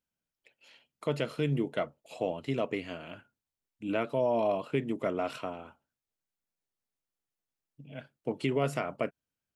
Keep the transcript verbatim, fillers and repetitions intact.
ก็จะขึ้นอยู่กับของที่เราไปหาแล้วก็ขึ้นอยู่กับราคานะผมคิดว่าสามปัจ